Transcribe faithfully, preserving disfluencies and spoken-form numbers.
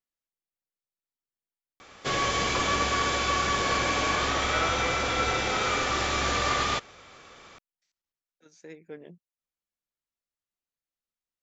Sí, coño.